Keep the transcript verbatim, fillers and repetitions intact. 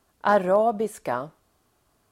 arabiska